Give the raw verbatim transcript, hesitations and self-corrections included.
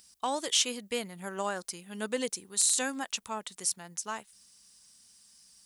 All that she had been in her loyalty, her nobility, was so much a part of this man's life.